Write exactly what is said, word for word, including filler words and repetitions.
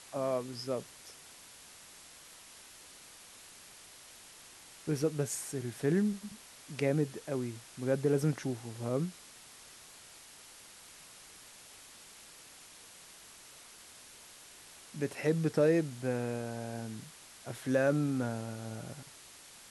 آه بالضبط. بالضبط، بس الفيلم جامد أوي، بجد لازم تشوفه، فاهم؟ بتحب طيب آه، أفلام آه،